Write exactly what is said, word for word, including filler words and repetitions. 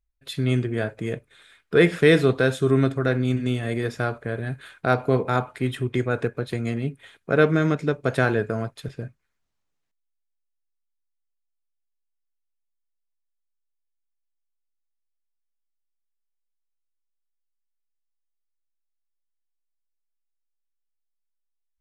अच्छी नींद भी आती है। तो एक फेज होता है, शुरू में थोड़ा नींद नहीं आएगी जैसे आप कह रहे हैं, आपको आपकी झूठी बातें पचेंगे नहीं, पर अब मैं मतलब पचा लेता हूँ अच्छे से।